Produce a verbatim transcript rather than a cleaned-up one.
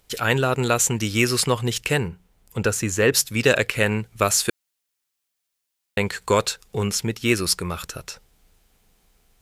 einladen lassen, die Jesus noch nicht kennen, und dass sie selbst wiedererkennen, was für ein Geschenk Gott uns mit Jesus gemacht hat.